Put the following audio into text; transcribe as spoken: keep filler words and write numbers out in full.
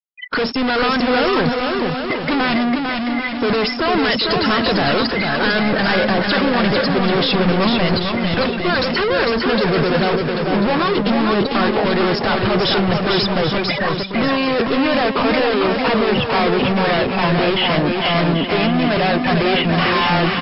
Christy Malone, hello. Good morning. So there's so much to talk about, um, and I, I certainly want to get to the new issue in a moment. But first, tell our listeners a little bit about why Inuit Art Quarterly stopped publishing in the first place. The Inuit Art Quarterly is published by the Inuit Art Foundation, and the Inuit Art Foundation has